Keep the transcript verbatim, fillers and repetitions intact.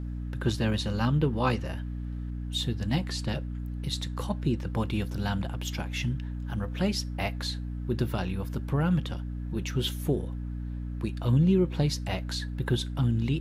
because there is a lambda y there. So the next step is to copy the body of the lambda abstraction and replace x with the value of the parameter, which was four. We only replace x because only